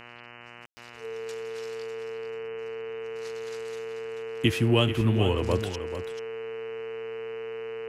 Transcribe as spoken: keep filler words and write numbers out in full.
If you want to know more about